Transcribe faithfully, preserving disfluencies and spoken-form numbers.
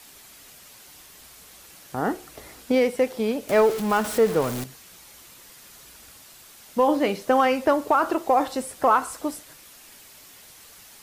Tá? E esse aqui é o Macedônia. Bom, gente, então aí estão quatro cortes clássicos